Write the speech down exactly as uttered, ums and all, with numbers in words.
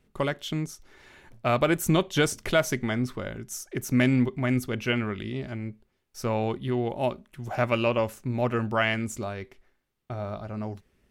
collections. Uh, but it's not just classic menswear. It's it's men menswear generally, and so you all, you have a lot of modern brands like uh, I don't know